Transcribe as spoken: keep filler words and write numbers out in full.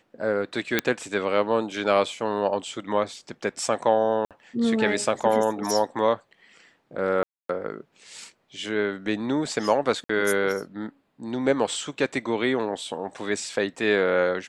Euh, Tokyo Hotel, c'était vraiment une génération en dessous de moi. C'était peut-être cinq ans, ceux qui avaient Ouais, cinq ça fait ans de moins sens. que moi. Euh, je, mais nous, c'est marrant parce que m- nous-mêmes en sous-catégorie, on, s- on pouvait se fighter. Euh, je